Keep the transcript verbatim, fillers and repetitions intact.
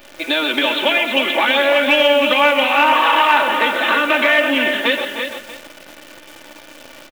Now there'll be all swine flu, swine flu, swine flu, ah! It's Armageddon! It's...